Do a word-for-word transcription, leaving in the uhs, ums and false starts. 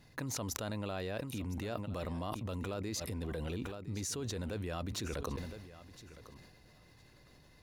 കിഴക്കൻ സംസ്ഥാനങ്ങളായ India, Burma, Bangladesh എന്നിവിടങ്ങളിൽ മിസോ ജനത വ്യാപിച്ചു കിടക്കുന്നു.